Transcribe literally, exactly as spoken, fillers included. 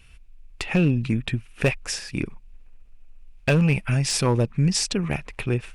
told you to vex you. Only I saw that Mister Ratcliffe